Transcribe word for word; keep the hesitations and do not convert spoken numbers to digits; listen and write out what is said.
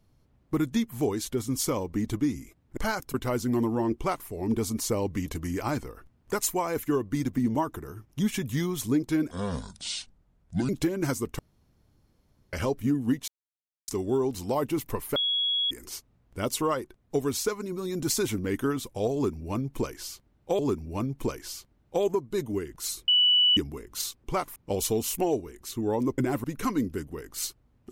But a deep voice doesn't sell B two B. Path advertising on the wrong platform doesn't sell B two B either. That's why if you're a B two B marketer, you should use LinkedIn Ads. LinkedIn has the t- to help you reach the world's largest professional audience. That's right, over seventy million decision makers all in one place. All in one place. All the big wigs, medium wigs, platform, also small wigs who are on the and becoming big wigs.